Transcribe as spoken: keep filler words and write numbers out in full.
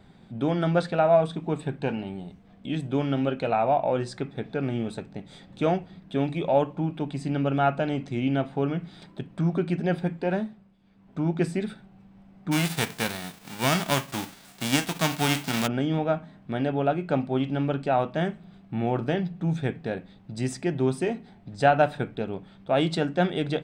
दो नंबर्स के अलावा उसके कोई फैक्टर नहीं है, इस दो नंबर के अलावा और इसके फैक्टर नहीं हो सकते। क्यों? क्योंकि और टू तो किसी नंबर में आता नहीं, थ्री ना फोर में। तो टू के कितने फैक्टर हैं? टू के सिर्फ टू ही फैक्टर हैं, वन और टू। तो ये तो कंपोजिट नंबर नहीं होगा। मैंने बोला कि कंपोजिट नंबर क्या होते हैं? मोर देन टू फैक्टर, जिसके दो से ज़्यादा फैक्टर हो। तो आइए चलते हैं हम एक